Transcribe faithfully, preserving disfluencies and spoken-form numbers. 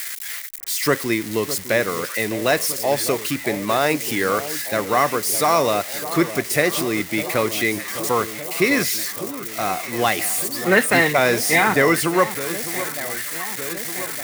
Strictly looks better. And let's also keep in mind here that Robert Saleh could potentially be coaching for his uh, life. Listen, because yeah. there was a report.